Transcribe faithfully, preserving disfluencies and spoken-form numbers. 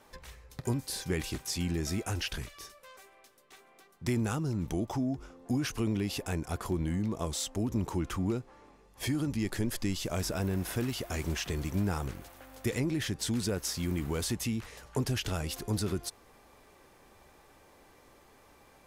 und welche Ziele sie anstrebt. Den Namen BOKU, ursprünglich ein Akronym aus Bodenkultur, führen wir künftig als einen völlig eigenständigen Namen. Der englische Zusatz University unterstreicht unsere